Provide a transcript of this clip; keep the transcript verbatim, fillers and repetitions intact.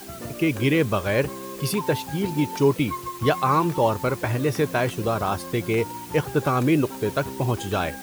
के गिरे बगैर किसी तश्कील की चोटी या आम तौर पर पहले से तयशुदा रास्ते के इख्तितामी नुक्ते तक पहुंच जाए।